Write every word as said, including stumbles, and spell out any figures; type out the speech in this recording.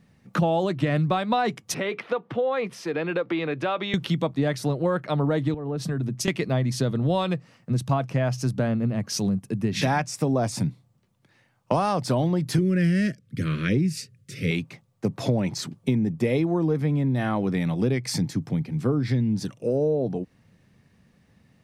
Call again by Mike. Take the points. It ended up being a W. Keep up the excellent work. I'm a regular listener to the Ticket ninety-seven point one, and this podcast has been an excellent addition. That's the lesson. Well, it's only two and a half. Guys, take the points. In the day we're living in now with analytics and two-point conversions and all the